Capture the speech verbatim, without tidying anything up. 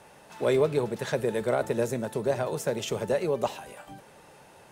ويوجه باتخاذ الإجراءات اللازمة تجاه أسر الشهداء والضحايا.